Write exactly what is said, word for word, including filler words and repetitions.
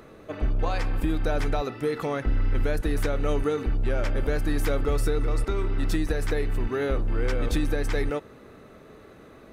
What? Few thousand dollar Bitcoin. Invest in yourself, no really. Yeah. Invest in yourself, go silly. Go stew. You cheese that steak for real. real. You cheese that steak, no.